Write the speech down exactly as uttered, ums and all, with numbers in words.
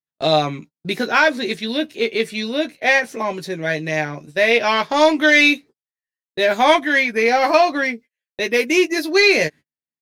Um, because obviously, if you look, if you look at Flomaton right now, they are hungry. They're hungry. They are hungry. They they need this win.